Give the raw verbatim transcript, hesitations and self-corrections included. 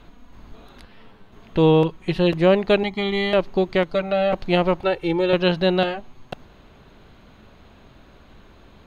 तो इसे ज्वाइन करने के लिए आपको क्या करना है, आप यहाँ पे अपना ईमेल एड्रेस देना है।